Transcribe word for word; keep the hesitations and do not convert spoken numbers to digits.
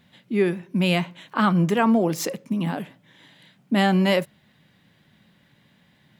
ju med andra målsättningar. Men